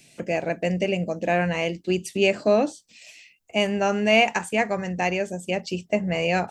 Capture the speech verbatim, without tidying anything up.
porque de repente le encontraron a él tweets viejos en donde hacía comentarios, hacía chistes medio